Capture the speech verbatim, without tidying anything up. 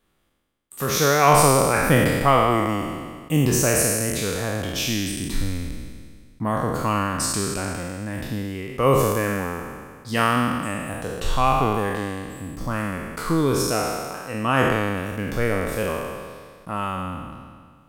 For sure. Also, I think probably the indecisive nature of having to choose between Mark O'Connor and Stuart Duncan in nineteen eighty-eight. Both of them were young and at the top of their game and playing the coolest stuff, in my opinion, that had been played on the fiddle. Um,